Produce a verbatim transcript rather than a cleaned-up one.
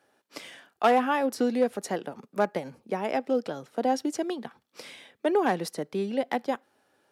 Og jeg har jo tidligere fortalt om, hvordan jeg er blevet glad for deres vitaminer. Men nu har jeg lyst til at dele, at jeg